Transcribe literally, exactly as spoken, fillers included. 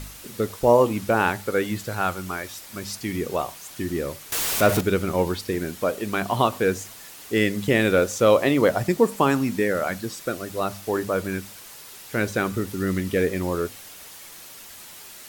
the quality back that I used to have in my my studio. Well, studio, that's a bit of an overstatement, but in my office in Canada. So anyway, I think we're finally there. I just spent like the last forty-five minutes trying to soundproof the room and get it in order.